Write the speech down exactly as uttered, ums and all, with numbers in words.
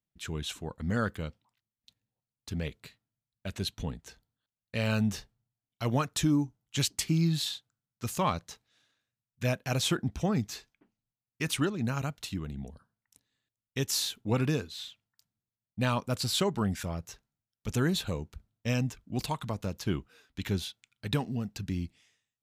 choice for America to make at this point. And I want to just tease the thought that at a certain point, it's really not up to you anymore. It's what it is. Now, that's a sobering thought, but there is hope, and we'll talk about that too, because I don't want to be